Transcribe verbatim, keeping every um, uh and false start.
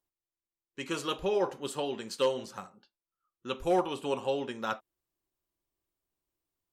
Because Laporte was holding Stone's hand. Laporte was the one holding that